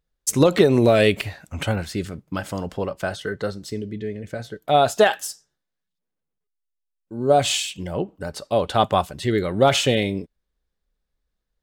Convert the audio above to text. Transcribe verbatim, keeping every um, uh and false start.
It's looking like, I'm trying to see if my phone will pull it up faster. It doesn't seem to be doing any faster. Uh, stats. Rush, nope, that's, oh, top offense. Here we go. Rushing.